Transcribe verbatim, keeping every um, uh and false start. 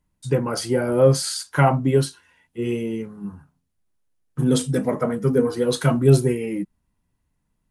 demasiados cambios, eh, en los departamentos, demasiados cambios de